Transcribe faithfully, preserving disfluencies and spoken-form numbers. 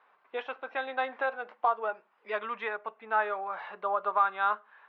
Jeszcze specjalnie na internet wpadłem, jak ludzie podpinają do ładowania